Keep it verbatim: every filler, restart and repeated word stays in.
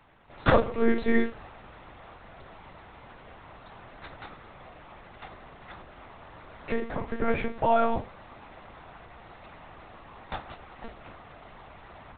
Completely. Game configuration file.